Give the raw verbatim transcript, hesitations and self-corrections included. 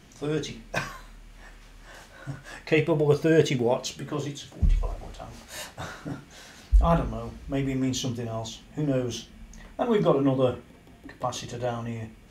thirty. Capable of thirty watts because it's a forty-five watt amp. I don't know, maybe it means something else, who knows. And we've got another capacitor down here,